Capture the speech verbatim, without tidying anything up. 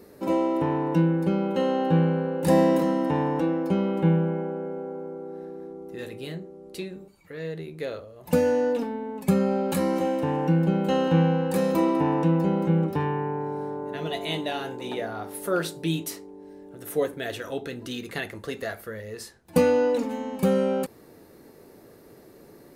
Do that again. Two, ready, go. And I'm going to end on the uh, first beat of the fourth measure, open D, to kind of complete that phrase.